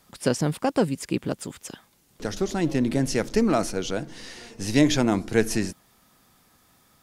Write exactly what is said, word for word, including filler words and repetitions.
sukcesem w katowickiej placówce. Ta sztuczna inteligencja w tym laserze zwiększa nam precyzję.